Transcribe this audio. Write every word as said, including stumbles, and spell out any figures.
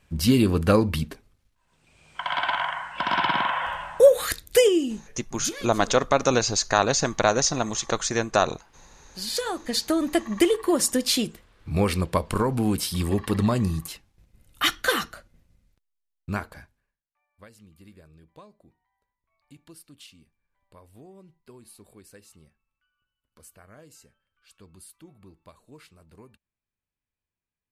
Дерево долбит. Ух ты! Tipus, la major part de les escales emprades en la música occidental. Жалко, что он так далеко стучит. Можно попробовать его подманить. А как? На-ка, возьми деревянную палку и постучи по вон той сухой сосне. Постарайся, чтобы стук был похож на дробь.